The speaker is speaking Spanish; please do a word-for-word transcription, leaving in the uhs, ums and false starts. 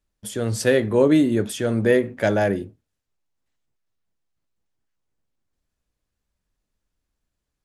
Opción C, Gobi y opción D, Calari.